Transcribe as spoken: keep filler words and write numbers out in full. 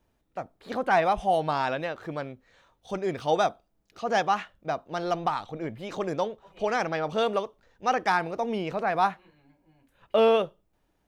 แต่พี่เข้าใจว่าพอมาแล้วเนี่ยคือมันคนอื่นเขาแบบเข้าใจปะแบบมันลำบากคนอื่นพี่คนอื่นต้องโพสหน้าทำไมมาเพิ่มแล้วมาตรการมันก็ต้องมีเข้าใจปะเออ